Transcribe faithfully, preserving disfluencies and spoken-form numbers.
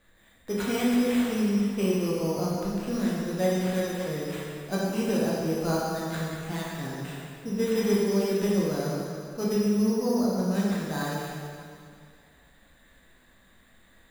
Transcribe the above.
The candidate seems capable of pursuing the vetting services of either of the above-mentioned captains who visited Lawyer Bigelow for the removal of the merchandise